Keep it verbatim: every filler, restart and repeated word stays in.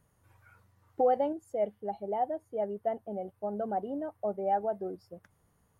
Pueden ser flageladas si habitan en el fondo marino o de agua dulce.